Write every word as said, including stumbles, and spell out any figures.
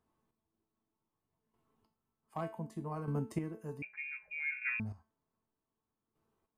Vai continuar a manter a disciplina.